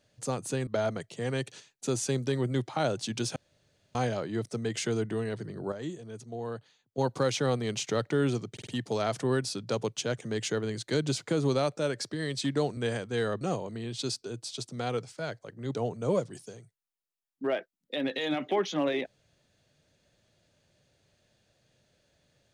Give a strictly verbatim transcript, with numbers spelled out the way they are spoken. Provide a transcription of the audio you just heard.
It's not saying bad mechanic. It's the same thing with new pilots. You just have an eye out. You have to make sure they're doing everything right, and it's more more pressure on the instructors or the people afterwards to double check and make sure everything's good. Just because without that experience, you don't there know. I mean, it's just it's just a matter of the fact. Like, new don't know everything. Right, and and unfortunately.